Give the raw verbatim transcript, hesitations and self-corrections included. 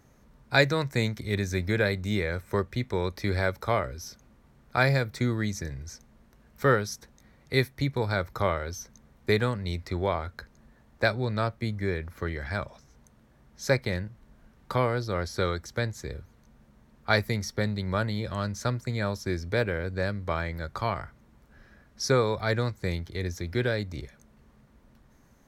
I don't think it is a good idea for people to have cars. I have two reasons. First, if people have cars, they don't need to walk. That will not be good for your health. Second, cars are so expensive. I think spending money on something else is better than buying a car. So I don't think it is a good idea.